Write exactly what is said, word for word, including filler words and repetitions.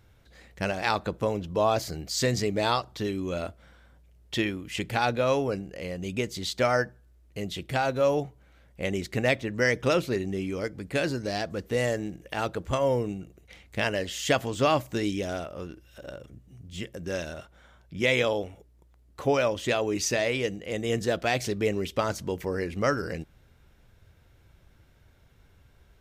kind of Al Capone's boss, and sends him out to uh, to Chicago, and, and he gets his start in Chicago, and he's connected very closely to New York because of that. But then Al Capone kind of shuffles off the uh, uh, the Yale coil, shall we say, and, and ends up actually being responsible for his murder. And